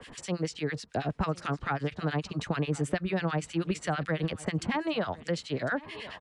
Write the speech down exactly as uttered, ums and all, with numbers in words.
sing this year's uh, PoetsCon project in the nineteen twenties is W N Y C will be celebrating its centennial this year.